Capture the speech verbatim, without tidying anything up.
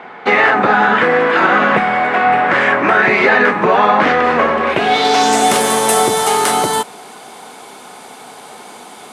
Небо, моя любовь.